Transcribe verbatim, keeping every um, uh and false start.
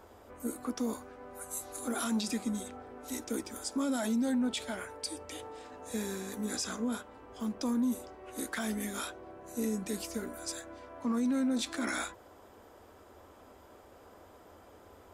ことをこれ暗示説的に説いています。まだ祈りの力について、えー、皆さんは本当に解明ができておりません。この祈りの力